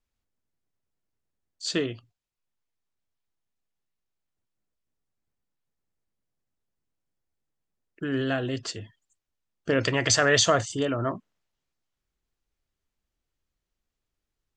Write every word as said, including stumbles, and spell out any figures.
Sí, la leche. Pero tenía que saber eso al cielo, ¿no?